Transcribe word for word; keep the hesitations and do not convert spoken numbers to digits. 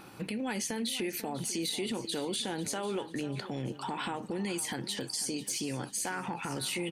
環境衛生署防治鼠蟲組上週六連同學校管理層巡視慈雲山學校村